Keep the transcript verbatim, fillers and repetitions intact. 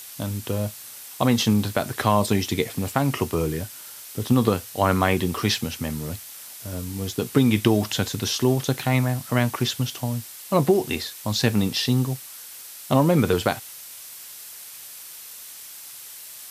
And uh, I mentioned about the cards I used to get from the fan club earlier, but another Iron Maiden Christmas memory um, was that Bring Your Daughter to the Slaughter came out around Christmas time. And I bought this on seven inch single. And I remember there was about